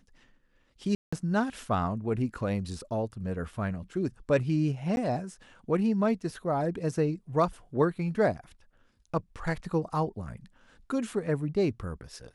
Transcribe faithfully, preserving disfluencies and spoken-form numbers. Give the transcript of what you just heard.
He has not found what he claims is ultimate or final truth, but he has what he might describe as a rough working draft, a practical outline, good for everyday purposes.